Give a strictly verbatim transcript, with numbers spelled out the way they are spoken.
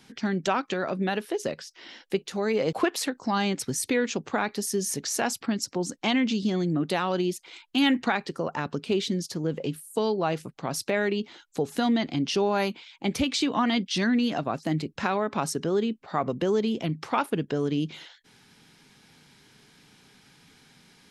turned doctor of metaphysics. Victoria equips her clients with spiritual practices, success principles, energy healing modalities, and practical applications to live a full life of prosperity, fulfillment, and joy, and takes you on a journey of authentic power, possibility, probability, and profitability